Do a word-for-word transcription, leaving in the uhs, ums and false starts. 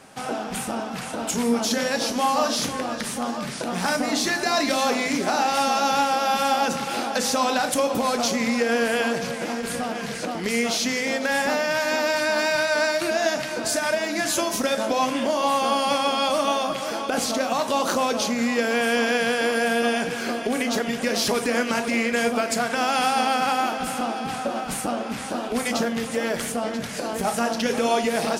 تو چشماش همیشه دریایی هست، اصالت و پاکیه، میشینه سر یه سفره با ما، بس که آقا خاکیه، اونی که میگه شده مدینه وطنم، اونی که میگه فقط گدای هست